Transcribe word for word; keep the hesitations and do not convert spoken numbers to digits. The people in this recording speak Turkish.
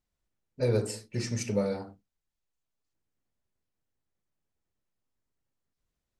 Evet, düşmüştü bayağı.